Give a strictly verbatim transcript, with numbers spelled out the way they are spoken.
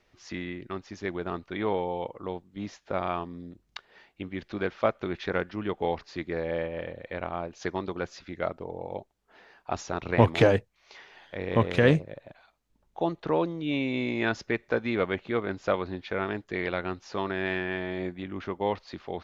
si- non si segue tanto. Io l'ho vista mh, in virtù del fatto che c'era Giulio Corsi che era il secondo classificato a Ok, Sanremo, ok. eh, contro ogni aspettativa, perché io pensavo sinceramente che la canzone di Lucio Corsi fosse